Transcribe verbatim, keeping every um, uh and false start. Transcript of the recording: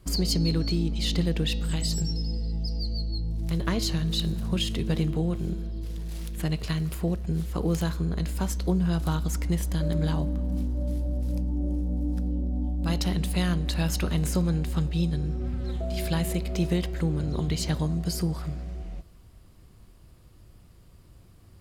Kosmische Melodie die Stille durchbrechen. Ein Eichhörnchen huscht über den Boden. Seine kleinen Pfoten verursachen ein fast unhörbares Knistern im Laub. Weiter entfernt hörst du ein Summen von Bienen, die fleißig die Wildblumen um dich herum besuchen.